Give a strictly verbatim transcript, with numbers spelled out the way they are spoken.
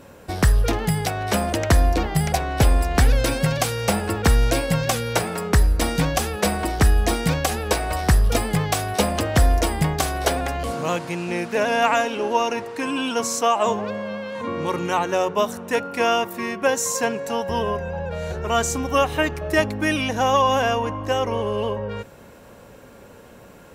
راق النداء الورد كل الصعوب، مرنا على بختك كافي بس انتظر، رسم ضحكتك بالهوى والدروب.